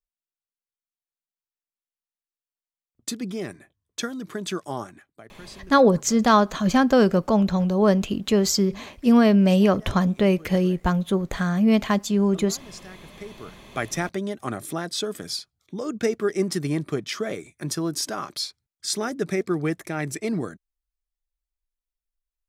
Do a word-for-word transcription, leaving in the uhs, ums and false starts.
To begin, turn the printer on by pressing. 那我知道好像都有一个共同的问题，就是因为没有团队可以帮助他，因为他几乎就是 By tapping it on a flat surface, load paper into the input tray until it stops. Slide the paper width guides inward.